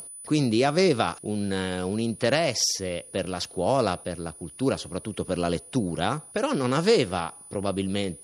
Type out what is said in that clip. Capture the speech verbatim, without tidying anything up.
Quindi aveva un, un interesse per la scuola, per la cultura, soprattutto per la lettura, però non aveva probabilmente